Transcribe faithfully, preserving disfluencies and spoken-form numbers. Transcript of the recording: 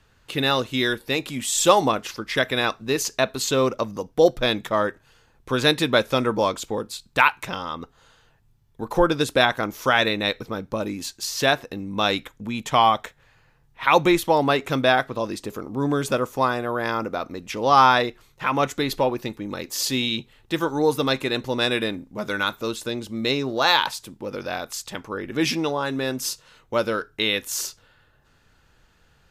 Cannell here. Thank you so much for checking out this episode of the Bullpen Cart, presented by Thunder Blog Sports dot com. Recorded this back on Friday night with my buddies Seth and Mike. We talk how baseball might come back with all these different rumors that are flying around about mid-July, how much baseball we think we might see, different rules that might get implemented, and whether or not those things may last, whether that's temporary division alignments, whether it's